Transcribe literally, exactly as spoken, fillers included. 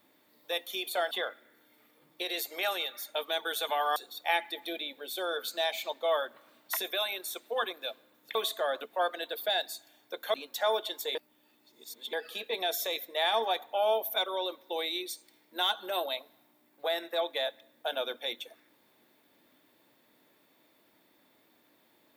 that keeps our secure. It is millions of members of our forces, active duty, reserves, National Guard, civilians supporting them, the Coast Guard, the Department of Defense, the intelligence agencies. They're keeping us safe now, like all federal employees, not knowing when they'll get another paycheck.